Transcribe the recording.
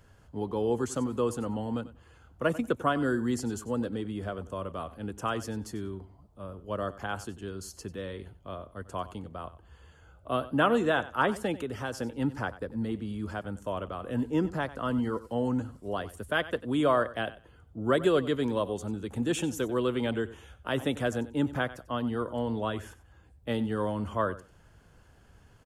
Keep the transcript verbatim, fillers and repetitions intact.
We'll go over some of those in a moment. But I think the primary reason is one that maybe you haven't thought about, and it ties into uh, what our passages today uh, are talking about. Uh, not only that, I think it has an impact that maybe you haven't thought about, an impact on your own life. The fact that we are at regular giving levels under the conditions that we're living under, I think has an impact on your own life and your own heart.